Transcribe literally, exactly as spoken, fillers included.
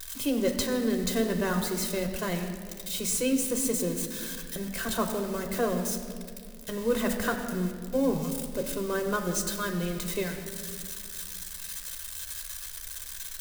Thinking that turn and turn about is fair play, she seized the scissors and cut off one of my curls, and would have cut them all but for my mother's timely interference.